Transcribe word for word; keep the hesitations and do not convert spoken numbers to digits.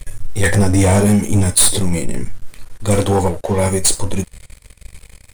Jak nad jarem i nad strumieniem, gardłował kulawiec pod